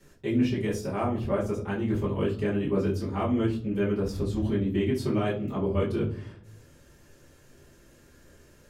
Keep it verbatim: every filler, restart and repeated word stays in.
englische Gäste haben. Ich weiß, dass einige von euch gerne die Übersetzung haben möchten, wenn wir das versuchen in die Wege zu leiten, aber heute